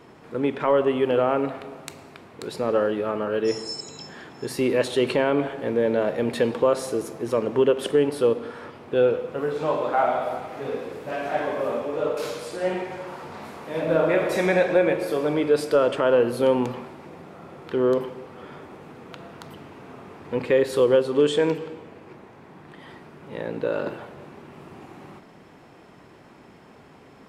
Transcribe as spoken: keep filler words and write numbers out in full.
Let me power the unit on. It's not already on already. You see S J CAM, and then uh, M ten Plus is, is on the boot up screen. So the original will have the, that type of uh, boot up screen. And uh, we have a ten minute limit, so let me just uh, try to zoom through. Okay, so resolution. And uh,